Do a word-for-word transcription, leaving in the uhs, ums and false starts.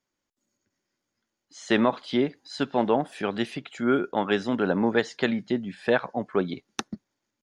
Ces mortiers, cependant, furent défectueux en raison de la mauvaise qualité du fer employé.